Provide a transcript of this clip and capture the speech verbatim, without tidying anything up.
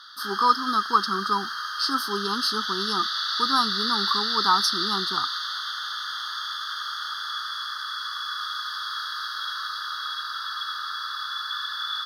府沟通的过程中，市府延迟回应，不断愚弄和误导请愿者。